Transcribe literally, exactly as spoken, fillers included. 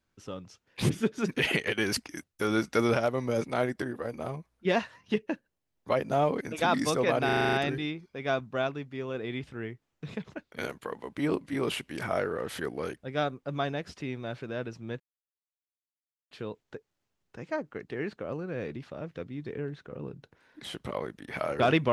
the Suns. It is. Does it, does it have him as ninety-three right now? Yeah, yeah. Right now, they got Book at ninety. They got Bradley Beal at eighty-three. Yeah, bro, but Beal Beal should be higher. I feel like. I got my next team after that is Mitchell. They, they got Darius Garland at eighty-five. W. Darius Garland should probably be higher. Scotty Bar